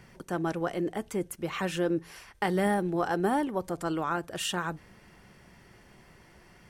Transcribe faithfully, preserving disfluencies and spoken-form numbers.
مؤتمر وإن أتت بحجم آلام وأمال وتطلعات الشعب